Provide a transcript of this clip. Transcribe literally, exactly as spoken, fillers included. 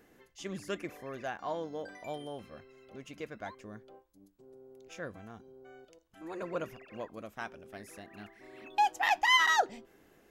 She was looking for that all, all over. Would you give it back to her? Sure, why not? I wonder what, if, what would have happened if I said no. It's my doll!